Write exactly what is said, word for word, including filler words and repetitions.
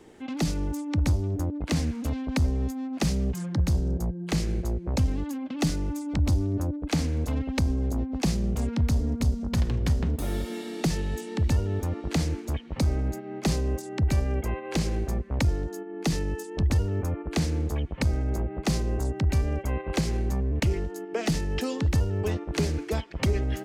Get back to it, we really got to get